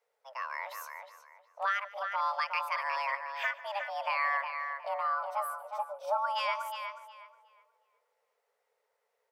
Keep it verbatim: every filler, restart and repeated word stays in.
goers. A lot of people, like I said earlier, happy to be there, you know, just, just joyous.